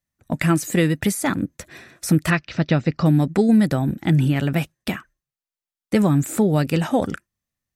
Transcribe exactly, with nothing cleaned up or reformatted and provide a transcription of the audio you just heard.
och hans fru i present som tack för att jag fick komma och bo med dem en hel vecka. Det var en fågelholk